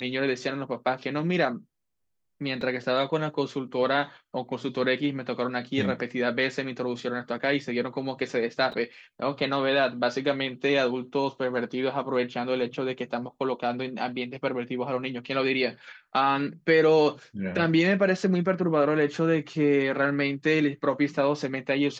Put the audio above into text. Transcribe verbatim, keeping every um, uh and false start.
niños le decían a los papás que no, mira, mientras que estaba con la consultora o consultor X, me tocaron aquí sí. repetidas veces, me introducieron esto acá y se dieron como que se destape. ¿No? Qué novedad. Básicamente, adultos pervertidos aprovechando el hecho de que estamos colocando en ambientes pervertidos a los niños. ¿Quién lo diría? Um, pero yeah. también me parece muy perturbador el hecho de que realmente el propio Estado se mete ahí. O sea,